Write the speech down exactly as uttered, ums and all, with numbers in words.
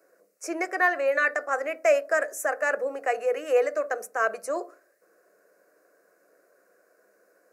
ചിന്നക്കനാൽ വേണാട്ട് പതിനെട്ട് ഏക്കർ സർക്കാർ ഭൂമി കയ്യേറി ഏലത്തോട്ടം സ്ഥാപിച്ചു.